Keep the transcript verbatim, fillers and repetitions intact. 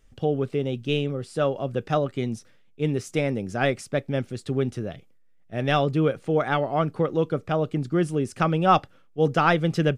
pull within a game or so of the Pelicans in the standings. I expect Memphis to win today. And that'll do it for our on-court look of Pelicans Grizzlies. Coming up, we'll dive into the